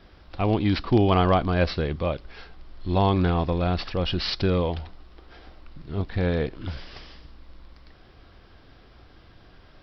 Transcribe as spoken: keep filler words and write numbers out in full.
I won't use cool when I write my essay, but long now, the last thrush is still. Okay.